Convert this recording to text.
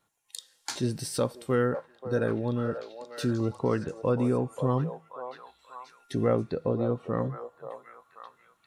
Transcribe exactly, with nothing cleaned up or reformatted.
which is the software that I wanted to record the audio from, to route the audio from.